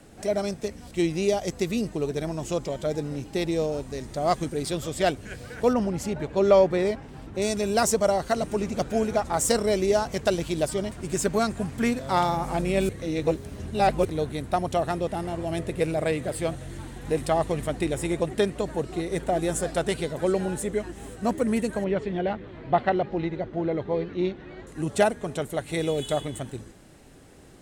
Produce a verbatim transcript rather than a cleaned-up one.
Claramente que hoy día este vínculo que tenemos nosotros a través del Ministerio del Trabajo y Previsión Social con los municipios, con la O P D, es el enlace para bajar las políticas públicas, hacer realidad estas legislaciones y que se puedan cumplir a, a nivel eh, con, la, con lo que estamos trabajando tan arduamente, que es la erradicación del trabajo infantil. Así que contentos porque esta alianza estratégica con los municipios nos permiten, como ya señalé, bajar las políticas públicas a los jóvenes y luchar contra el flagelo del trabajo infantil.